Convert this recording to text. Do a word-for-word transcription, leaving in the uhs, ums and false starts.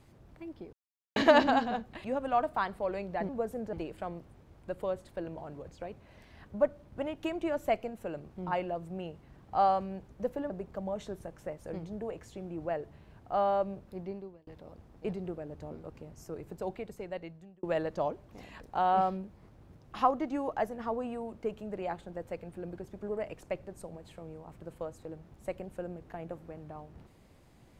Thank you. You have a lot of fan following. That mm. wasn't a day from the first film onwards, right? But when it came to your second film, mm. I Love Me, um, the film was a big commercial success, or mm. it didn't do extremely well. Um, it didn't do well at all. It yeah. didn't do well at all. Okay, so if it's okay to say that it didn't do well at all, yeah, um, how did you, as in, how were you taking the reaction of that second film? Because people would have expected so much from you after the first film. Second film, it kind of went down.